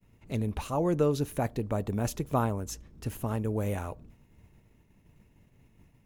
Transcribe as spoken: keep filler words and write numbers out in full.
and empower those affected by domestic violence to find a way out.